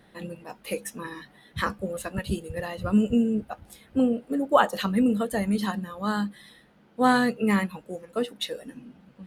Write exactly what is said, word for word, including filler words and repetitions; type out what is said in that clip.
งั้นมึงแบบ text มาหากูสักนาทีนึงก็ได้ใช่เปล่ามึงอืมแบบมึงไม่รู้กูอาจจะทำให้มึงเข้าใจไม่ชัดนะว่าว่างานของกูมันก็ฉุกเฉินอะ